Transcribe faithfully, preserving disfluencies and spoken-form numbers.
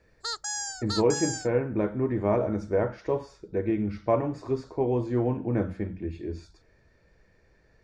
In solchen Fällen bleibt nur die Wahl eines Werkstoffs, der gegen Spannungsrisskorrosion unempfindlich ist.